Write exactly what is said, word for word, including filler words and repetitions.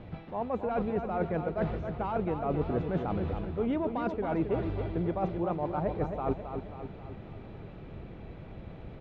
मोहम्मद सिराज भी इस साल कहता था कि स्टार गेंदबाजों की लिस्ट में शामिल था। तो ये वो पांच खिलाड़ी थे जिनके पास पूरा मौका है इस साल